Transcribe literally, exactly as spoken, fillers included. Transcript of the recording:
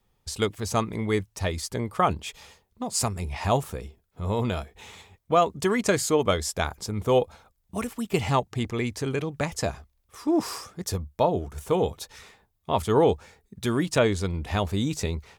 Let's look for something with taste and crunch, not something healthy. Oh no. Well, Doritos saw those stats and thought, what if we could help people eat a little better? Whew, it's a bold thought. After all, Doritos and healthy eating